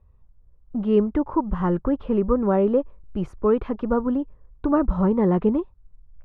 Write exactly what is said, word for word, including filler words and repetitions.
গে'মটো খুব ভালকৈ খেলিব নোৱাৰিলে পিছ পৰি থাকিবা বুলি তোমাৰ ভয় নালাগেনে?